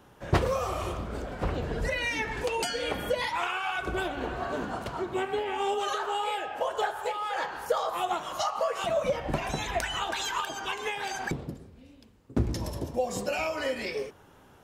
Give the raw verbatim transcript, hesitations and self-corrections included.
Pozdravljeni!